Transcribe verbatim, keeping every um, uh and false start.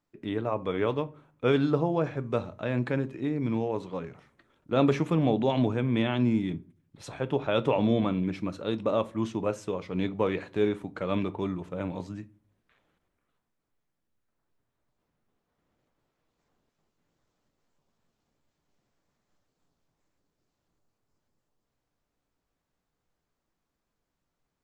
يلعب برياضة اللي هو يحبها ايا كانت ايه من وهو صغير. لا انا بشوف الموضوع مهم يعني لصحته وحياته عموما، مش مسألة بقى فلوسه بس وعشان يكبر يحترف والكلام ده كله، فاهم قصدي؟